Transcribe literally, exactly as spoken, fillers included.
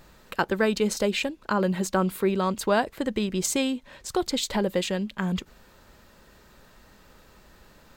At the radio station, Alan has done freelance work for the B B C, Scottish Television and